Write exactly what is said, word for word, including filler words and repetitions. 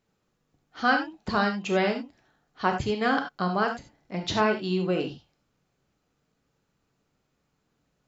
Han Tan Juan, Hartinah Ahmad, and Chai Yee Wei.